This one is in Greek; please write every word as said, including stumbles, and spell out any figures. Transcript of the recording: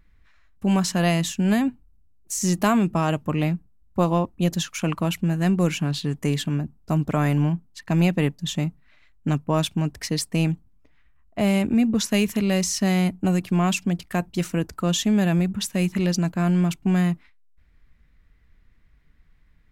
που μας αρέσουν, συζητάμε πάρα πολύ, που εγώ για το σεξουαλικό, ας πούμε, δεν μπορούσα να συζητήσω με τον πρώην μου σε καμία περίπτωση. Να πω, ας πούμε, ότι ξέρεις τι, ε, μήπως θα ήθελες ε, να δοκιμάσουμε και κάτι διαφορετικό σήμερα, μήπως θα ήθελες να κάνουμε, ας πούμε,